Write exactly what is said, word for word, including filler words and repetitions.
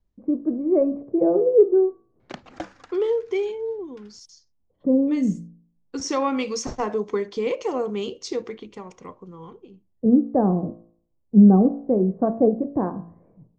Tipo de gente que eu lido. Meu Deus! Mas Sim. o seu amigo sabe o porquê que ela mente ou por que que ela troca o nome? Então, não sei. Só que aí que tá.